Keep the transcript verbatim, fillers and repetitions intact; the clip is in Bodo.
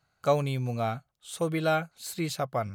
गावनि मुङा सबिला श्रीसापान